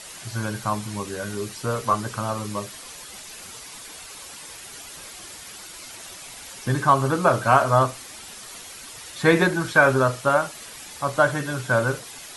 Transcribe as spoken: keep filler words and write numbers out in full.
Bu sefer de kan bulmadı yani. Yoksa ben de kanardım bak. Seni kandırırlar. Rahat. Şey demişlerdir hatta. Hatta şey demişlerdir.